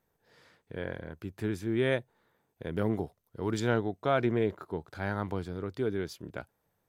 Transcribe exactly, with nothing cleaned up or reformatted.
예, 비틀즈의 명곡, 오리지널 곡과 리메이크 곡 다양한 버전으로 띄워드렸습니다.